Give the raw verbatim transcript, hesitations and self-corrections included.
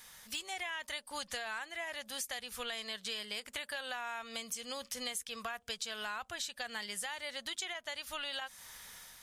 Vinerea trecută, ANRE a redus tariful la energie electrică, l-a menținut neschimbat pe cel la apă și canalizare. Reducerea tarifului la